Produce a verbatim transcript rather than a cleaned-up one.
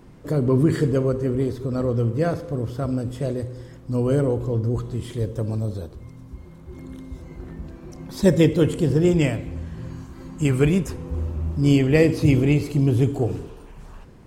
как бы выхода вот еврейского народа в диаспору в самом начале новой эры, около двух тысяч лет тому назад. С этой точки зрения иврит не является еврейским языком.